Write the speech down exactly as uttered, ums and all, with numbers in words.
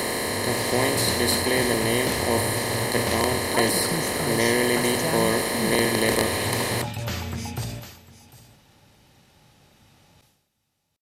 The points display the name of the town as Merelini or Merelebo.